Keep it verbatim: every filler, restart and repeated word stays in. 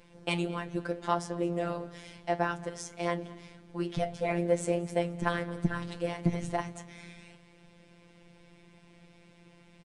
anyone who could possibly know about this, and we kept hearing the same thing time and time again, is that